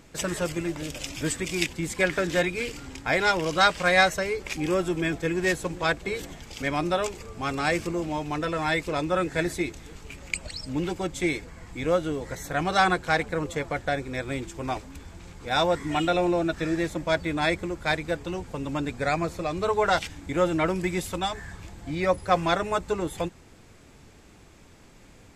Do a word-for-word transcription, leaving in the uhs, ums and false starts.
శాసనసభ్యుల దృష్టికి తీసుకెళ్లడం జరిగి అయినా వృధా ప్రయాసై ఈరోజు మేము తెలుగుదేశం పార్టీ మేమందరం మా నాయకులు మా మండల నాయకులు అందరం కలిసి ముందుకొచ్చి ఈరోజు ఒక శ్రమదాన కార్యక్రమం చేపట్టడానికి నిర్ణయించుకున్నాం. యావత్ మండలంలో ఉన్న తెలుగుదేశం పార్టీ నాయకులు కార్యకర్తలు కొంతమంది గ్రామస్తులు అందరూ కూడా ఈరోజు నడుం బిగిస్తున్నాం. ఈ యొక్క మరమ్మతులు సొంత